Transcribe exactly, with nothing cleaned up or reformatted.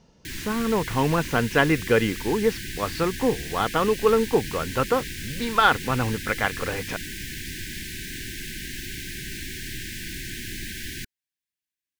सानो ठाउँमा सञ्चालित गरिएको यस पसलको वातानुकूलनको गन्ध त बिमार बनाउने प्रकारको रहेछ।